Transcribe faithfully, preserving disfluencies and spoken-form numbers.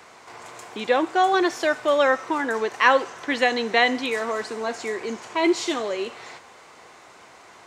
You don't go on a circle or a corner without presenting bend to your horse unless you're intentionally